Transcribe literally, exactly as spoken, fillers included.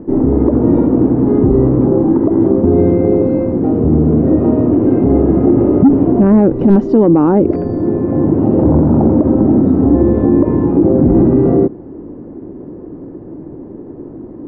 I have, can I steal a bike?